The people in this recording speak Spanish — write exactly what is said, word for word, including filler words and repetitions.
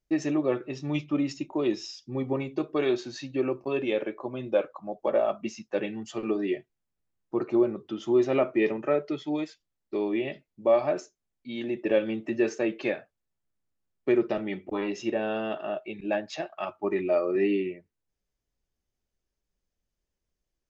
Ese lugar es muy turístico, es muy bonito, pero eso sí yo lo podría recomendar como para visitar en un solo día. Porque bueno, tú subes a la piedra un rato, subes, todo bien, bajas y literalmente ya está ahí queda. Pero también puedes ir a, a- en lancha a por el lado de,